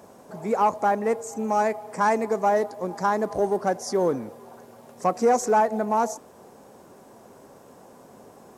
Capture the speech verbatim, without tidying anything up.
Wie auch beim letzten Mal keine Gewalt und keine Provokation. Verkehrsleitende Maßnahmen.